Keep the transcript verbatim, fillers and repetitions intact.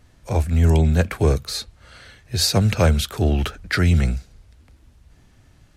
of neural networks is sometimes called dreaming.